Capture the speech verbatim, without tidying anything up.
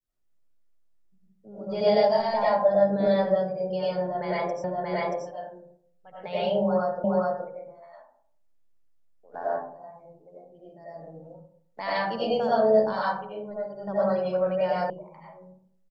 मुझे लगा क्या पता मैं दस दिन के अंदर मैनेज मैनेज कर लूं, बट नहीं हुआ तो हुआ तो फिर थोड़ा सा है मेरा दिल दर्द हुआ। मैं आपकी भी समझ आपकी भी मजबूरी समझ रही हूँ, बट क्या किया है।